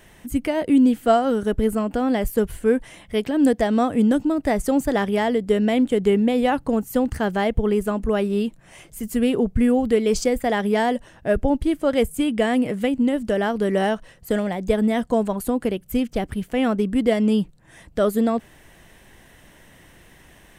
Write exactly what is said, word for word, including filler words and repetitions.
Le syndicat Unifor, représentant la Sopfeu, réclame notamment une augmentation salariale de même que de meilleures conditions de travail pour les employés. Situé au plus haut de l'échelle salariale, un pompier forestier gagne vingt-neuf dollars de l'heure, selon la dernière convention collective qui a pris fin en début d'année. Dans une entreprise